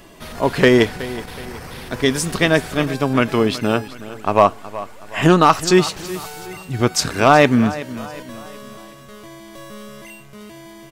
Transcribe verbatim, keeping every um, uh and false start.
Okay. Okay, diesen Trainer treffe ich nochmal durch, ne? Aber einundachtzig? Übertreiben.